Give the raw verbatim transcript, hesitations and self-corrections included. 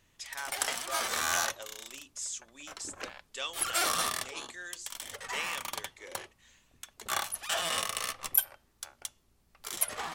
Tablet brought by Elite Sweets, the donut makers. Damn, they're good.